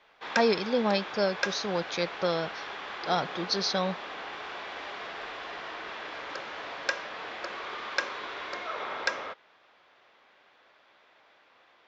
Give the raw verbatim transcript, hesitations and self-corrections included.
还有另外一个就是我觉得，呃，独自生。